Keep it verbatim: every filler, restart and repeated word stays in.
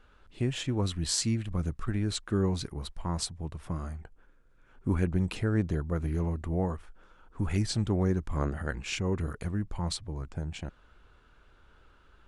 Here she was received by the prettiest girls it was possible to find, who had been carried there by the yellow dwarf, who hastened to wait upon her and showed her every possible attention.